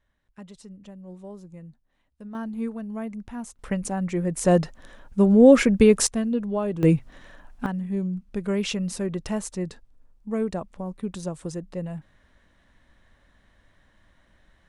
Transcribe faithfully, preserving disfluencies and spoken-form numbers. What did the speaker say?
Adjutant General Wolzogen, the man who, when riding past Prince Andrew, had said, "The war should be extended widely," and whom Bagration so detested, rode up while Kutuzov was at dinner.